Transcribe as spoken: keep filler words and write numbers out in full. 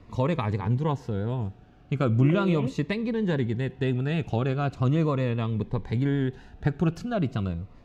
거래가 아직 안 들어왔어요. 그러니까 물량이 네. 없이 땡기는 자리이기 때문에 거래가 전일 거래량부터 백 일 백 퍼센트 튼 날 있잖아요.